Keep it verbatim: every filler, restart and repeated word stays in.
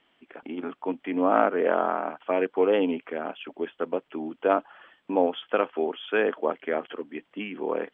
Il continuare a fare polemica su questa battuta mostra forse qualche altro obiettivo. Eh.